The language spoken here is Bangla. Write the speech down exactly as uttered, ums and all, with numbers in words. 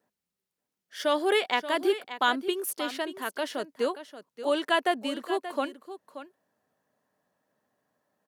শহরে একাধিক পাম্পিং স্টেশন থাকা সত্ত্বেও কলকাতা দীর্ঘক্ষণ